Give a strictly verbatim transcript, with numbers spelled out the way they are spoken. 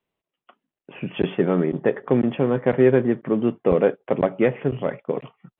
Successivamente comincia una carriera di produttore per la Geffen Records.